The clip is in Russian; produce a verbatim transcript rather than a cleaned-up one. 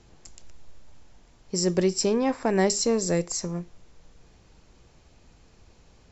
изобретение афанасия зайцева